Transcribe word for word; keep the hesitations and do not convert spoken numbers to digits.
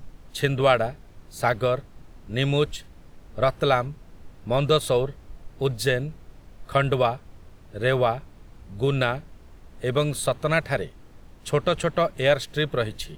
छिंदवाड़ा, सागर, नीमुच, रतलाम, मंदसौर, उज्जैन, खंडवा, रेवा, गुना एवं सतना ठारे छोट छोट एयर स्ट्रिप रही।